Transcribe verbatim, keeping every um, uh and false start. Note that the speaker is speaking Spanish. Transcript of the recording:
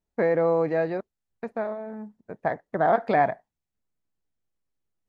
pero ya yo estaba, estaba quedaba clara.